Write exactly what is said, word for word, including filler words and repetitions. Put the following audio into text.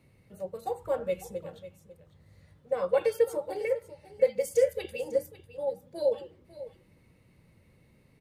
The focus of convex mirror. Now, what is the focal length? The distance between this pole